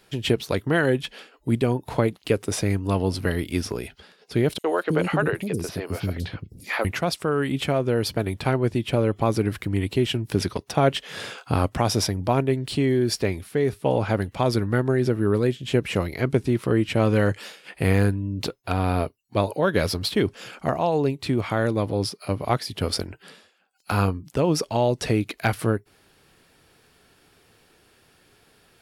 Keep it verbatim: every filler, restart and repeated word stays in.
relationships like marriage, we don't quite get the same levels very easily. So you have to work a bit harder to get the same effect. Having trust for each other, spending time with each other, positive communication, physical touch, uh, processing bonding cues, staying faithful, having positive memories of your relationship, showing empathy for each other, and, uh, well, orgasms too, are all linked to higher levels of oxytocin. Um, those all take effort.